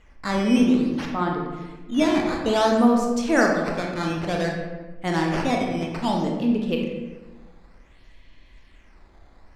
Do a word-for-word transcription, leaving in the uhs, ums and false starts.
I immediately responded, "Yeah, they are the most terrible effect on each other," and I said it in a tone that indicated